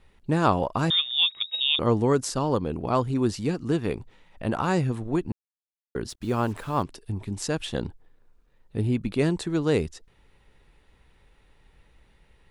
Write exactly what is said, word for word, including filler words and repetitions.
Now I our Lord Solomon while he was yet living, and I have witnessed beyond compt and conception. And he began to relate